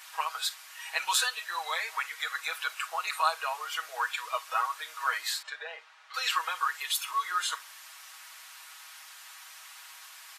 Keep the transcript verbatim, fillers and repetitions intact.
Promise. And we'll send it your way when you give a gift of twenty-five dollars or more to Abounding Grace today. Please remember, it's through your support.